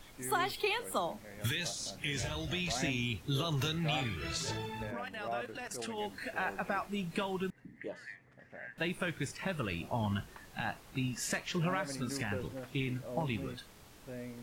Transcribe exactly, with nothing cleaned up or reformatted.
slash cancel. This is L B C London News. Right now, though, let's talk uh, about the Golden... Yes. Okay. They focused heavily on uh, the sexual harassment scandal in Hollywood.